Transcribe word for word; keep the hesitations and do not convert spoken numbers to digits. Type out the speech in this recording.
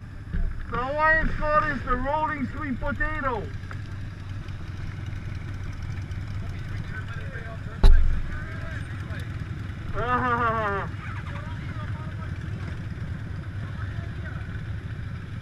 The Hawaiian Scot is the rolling sweet potato. Ah.